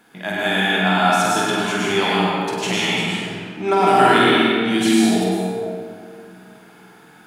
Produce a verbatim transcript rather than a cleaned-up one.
And then, uh, since the temperature's able to change, not a very useful